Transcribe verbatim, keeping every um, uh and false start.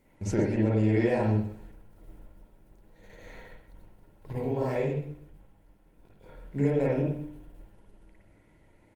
หนังสือพิมพ์วันนี้หรือยังรู้ไหมเรื่องนั้น